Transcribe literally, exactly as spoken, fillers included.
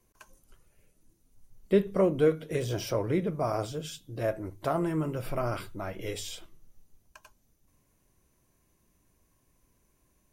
Dit produkt is in solide basis dêr't in tanimmende fraach nei is.